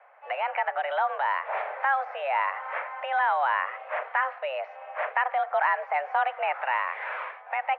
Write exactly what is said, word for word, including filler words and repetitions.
dengan kategori lomba, tausiah, tilawah, tahfiz, tartil Quran sensorik netra. P T